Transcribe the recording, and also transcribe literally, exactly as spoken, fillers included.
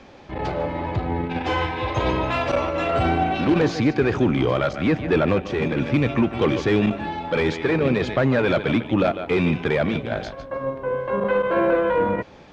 Lunes siete de julio a las diez de la noche en el Cine Club Coliseum, preestreno en España de la película Entre Amigas.